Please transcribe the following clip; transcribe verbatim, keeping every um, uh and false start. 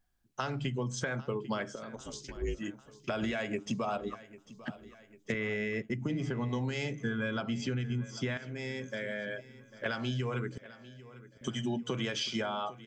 anche i call center ormai saranno sostituiti dall'A I che ti parla. E, e quindi secondo me la visione d'insieme è, è la migliore, perché di tutto riesci a